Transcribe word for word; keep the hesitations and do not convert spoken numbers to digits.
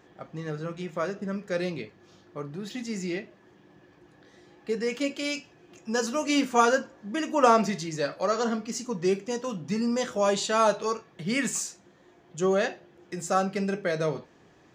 अपनी नज़रों की हिफाजत फिर हम करेंगे। और दूसरी चीज़ ये कि देखें कि नज़रों की हिफाजत बिल्कुल आम सी चीज़ है, और अगर हम किसी को देखते हैं तो दिल में ख्वाहिशात और हिर्स जो है इंसान के अंदर पैदा होती है।